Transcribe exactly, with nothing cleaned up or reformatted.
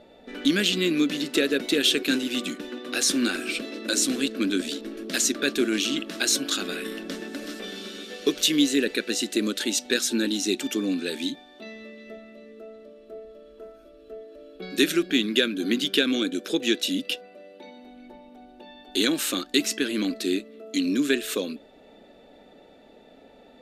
Imaginez une mobilité adaptée à chaque individu, à son âge, à son rythme de vie, à ses pathologies, à son travail. Optimiser la capacité motrice personnalisée tout au long de la vie. Développer une gamme de médicaments et de probiotiques. Et enfin expérimenter une nouvelle forme